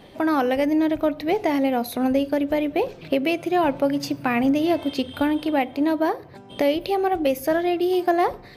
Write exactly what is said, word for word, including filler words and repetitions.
आपण अलग दिन में करुवे ताहले रसुण दे करेंगे। एबे एथिरे अल्प किछि पानी दे याकु चिकन की बाटी नबा। तो ये आमर बेसर रेडी हो गला।